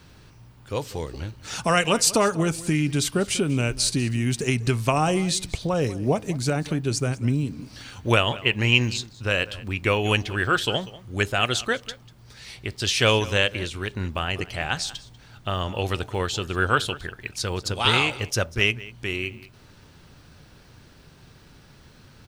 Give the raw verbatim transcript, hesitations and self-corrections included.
Go for it, man. All right, let's start with the description that Steve used, a devised play. What exactly does that mean? Well, it means that we go into rehearsal without a script. It's a show that is written by the cast um, over the course of the rehearsal period. So it's a wow. big, it's a big, big